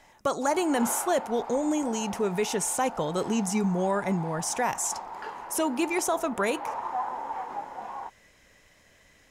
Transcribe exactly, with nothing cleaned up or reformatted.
But letting them slip will only lead to a vicious cycle that leaves you more and more stressed. So give yourself a break.